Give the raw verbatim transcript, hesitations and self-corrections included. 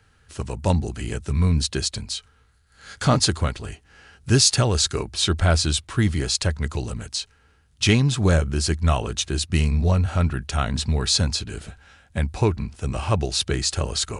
of a bumblebee at the moon's distance. Consequently, this telescope surpasses previous technical limits. James Webb is acknowledged as being one hundred times more sensitive and potent than the Hubble Space Telescope.